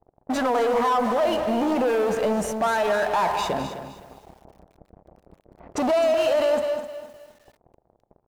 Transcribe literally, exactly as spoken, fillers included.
Originally, how great leaders inspire action. Today, it is